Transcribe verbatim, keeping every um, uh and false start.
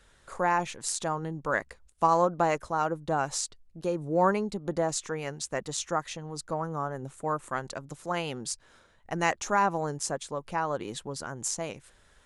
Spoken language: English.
crash of stone and brick, followed by a cloud of dust, gave warning to pedestrians that destruction was going on in the forefront of the flames, and that travel in such localities was unsafe.